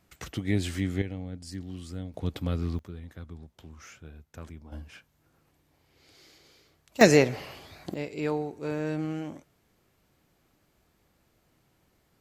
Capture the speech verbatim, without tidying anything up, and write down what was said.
Os portugueses viveram a desilusão com a tomada do poder em Cabul pelos uh, talibãs. Quer dizer, eu... Hum...